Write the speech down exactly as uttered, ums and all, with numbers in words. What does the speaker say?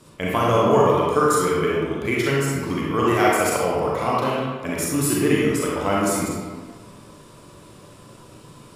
And find out more about the perks we have available to patrons, including early access to all of our content and exclusive videos like behind the scenes